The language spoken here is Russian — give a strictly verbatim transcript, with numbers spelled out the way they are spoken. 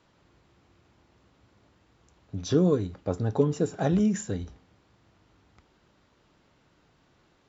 джой познакомься с алисой